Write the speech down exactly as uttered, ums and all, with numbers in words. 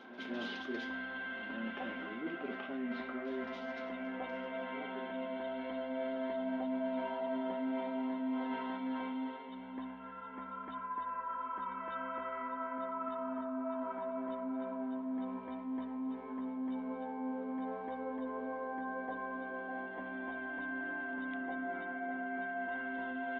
Now flip. I'm going to take a little bit of Payne's grey.